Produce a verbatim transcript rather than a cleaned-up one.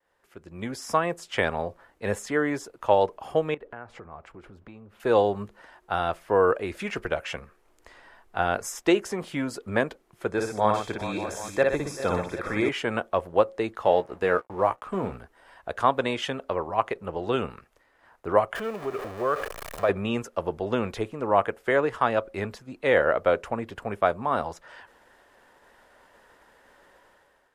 for the New Science Channel in a series called Homemade Astronauts, which was being filmed uh, for a future production. Uh, Stakes and Hughes meant for this launch to be a stepping stone to the creation of what they called their Rockoon, a combination of a rocket and a balloon. The Rockoon would work by means of a balloon, taking the rocket fairly high up into the air, about twenty to twenty-five miles,